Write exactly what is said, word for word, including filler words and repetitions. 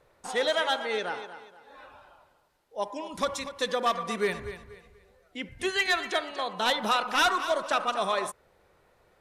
ছেলেরা না মেয়েরা অকুণ্ঠ চিত্তে জবাব দিবেন। ইফতিজিং এর জন্য দায়ভার কার উপর চাপানো হয়?